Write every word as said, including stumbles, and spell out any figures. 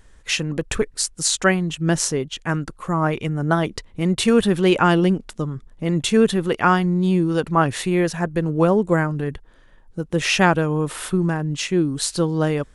Betwixt the strange message and the cry in the night. Intuitively I linked them. Intuitively I knew that my fears had been well grounded, that the shadow of Fu Manchu still lay upon